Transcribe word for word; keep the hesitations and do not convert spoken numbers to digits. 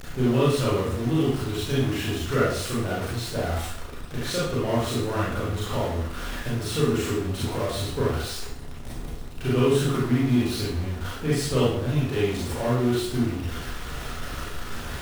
There was, however, little to distinguish his dress from that of his staff, except the marks of rank on his collar and the service ribbons across his breast. To those who could read the insignia, they spelled many days of arduous duty